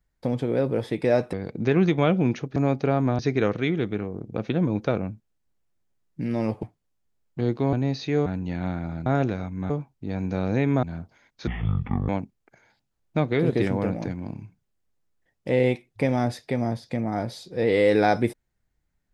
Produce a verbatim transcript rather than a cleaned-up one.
mucho que veo, pero sí, quédate. Eh, Del último álbum yo pensé en otra más, sé que era horrible, pero al final me gustaron. No lo juego. Luego amaneció mañana a la ma- y anda de mana. Bueno, no, que Sí veo que es tiene un buenos temón. temas. Eh, ¿qué más? ¿Qué más? ¿Qué más? Eh, la